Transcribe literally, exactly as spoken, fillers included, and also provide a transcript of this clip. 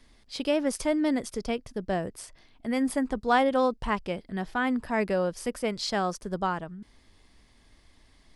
She gave us ten minutes to take to the boats, and then sent the blighted old packet and a fine cargo of six-inch shells to the bottom.